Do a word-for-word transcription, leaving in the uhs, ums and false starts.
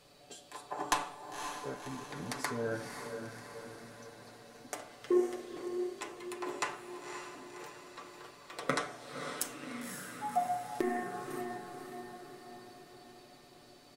Back into the mix there.